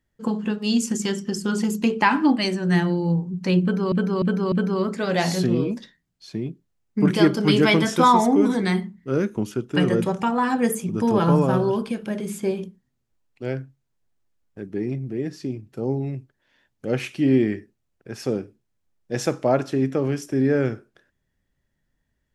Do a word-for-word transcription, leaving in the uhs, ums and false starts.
compromisso, se as pessoas respeitavam mesmo, né, o o tempo do, do, do, do outro, o horário do Sim, outro. sim. Porque Então também podia vai da acontecer tua essas honra, coisas. né? É, com Vai certeza, da vai tua palavra, assim, da pô, tua ela palavra, falou que ia aparecer. né? É bem, bem assim. Então, eu acho que essa, essa parte aí talvez teria